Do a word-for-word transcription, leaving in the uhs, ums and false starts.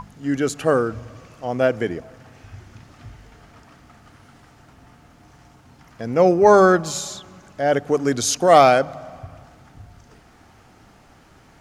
you just heard on that video. And no words adequately describe